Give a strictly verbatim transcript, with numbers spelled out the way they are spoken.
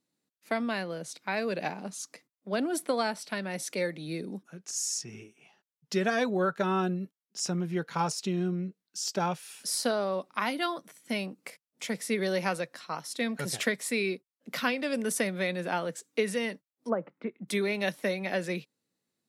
From my list, I would ask, when was the last time I scared you? Let's see. Did I work on some of your costume stuff? So I don't think Trixie really has a costume because okay. Trixie, kind of in the same vein as Alex, isn't like d- doing a thing as a